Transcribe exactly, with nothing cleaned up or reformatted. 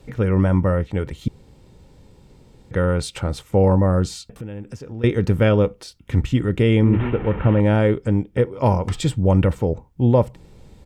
remember, you know, the Heat, Transformers, and as it later developed computer games that were coming out, and it, oh, it was just wonderful. Loved